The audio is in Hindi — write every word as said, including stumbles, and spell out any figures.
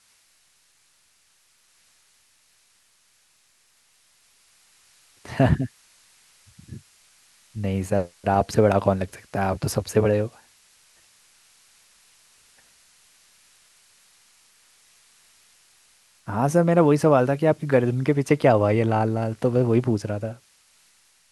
नहीं सर, आपसे बड़ा कौन लग सकता है, आप तो सबसे बड़े हो। हाँ सर, मेरा वही सवाल था कि आपकी गर्दन के पीछे क्या हुआ, ये लाल लाल, तो मैं वही पूछ रहा था।